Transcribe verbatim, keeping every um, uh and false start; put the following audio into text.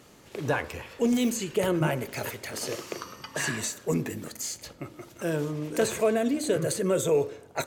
Danke. Und nehmen Sie gern meine Kaffeetasse. Sie ist unbenutzt. Ähm, das Fräulein Lisa, das immer so